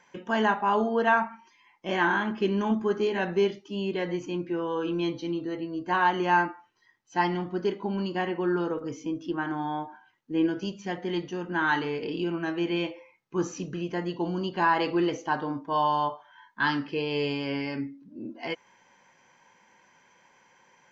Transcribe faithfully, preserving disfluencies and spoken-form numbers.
E poi la paura era anche non poter avvertire, ad esempio, i miei genitori in Italia, sai, non poter comunicare con loro che sentivano le notizie al telegiornale e io non avere possibilità di comunicare, quello è stato un po' anche...